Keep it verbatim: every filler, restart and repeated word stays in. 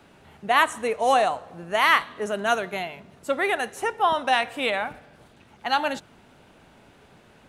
That's the oil. That is another game. So we're going to tip on back here, and I'm going to